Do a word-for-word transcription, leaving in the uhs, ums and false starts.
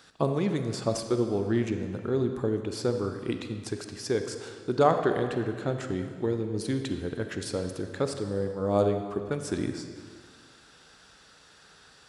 On leaving this hospitable region in the early part of December eighteen sixty-six, the doctor entered a country where the Mazutu had exercised their customary marauding propensities.